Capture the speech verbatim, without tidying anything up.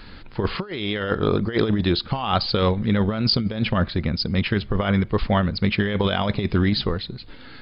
for free or greatly reduced cost. So, you know, run some benchmarks against it. Make sure it's providing the performance. Make sure you're able to allocate the resources.